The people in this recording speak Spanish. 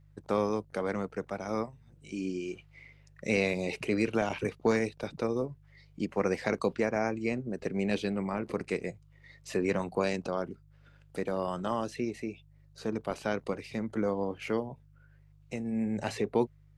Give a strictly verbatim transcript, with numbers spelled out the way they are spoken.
todo que haberme preparado y eh, escribir las respuestas, todo, y por dejar copiar a alguien me termina yendo mal porque se dieron cuenta o algo. Pero no, sí, sí, suele pasar. Por ejemplo, yo en hace poco